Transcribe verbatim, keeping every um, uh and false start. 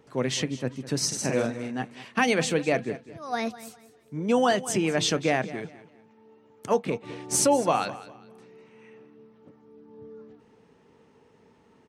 Akkor is segített itt összeszerelni ennek. Hány éves vagy, Gergő? Nyolc. Nyolc éves a Gergő. Oké, okay. Szóval